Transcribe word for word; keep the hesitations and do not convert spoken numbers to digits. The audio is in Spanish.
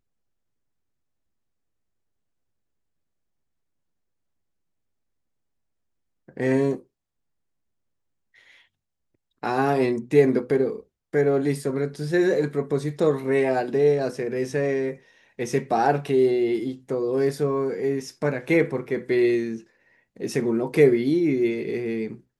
Eh, ah, entiendo, pero, pero listo, pero entonces el propósito real de hacer ese, ese parque y todo eso es ¿para qué? Porque pues, eh, según lo que vi,